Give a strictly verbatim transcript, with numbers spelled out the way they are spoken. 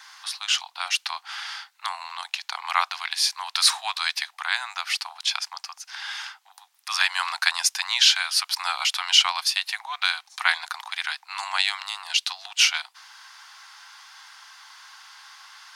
услышал, да, что, ну, многие там радовались, ну, вот исходу этих брендов, что вот сейчас мы тут займем наконец-то ниши. Собственно, а что мешало все эти годы правильно конкурировать? Ну, мое мнение, что лучше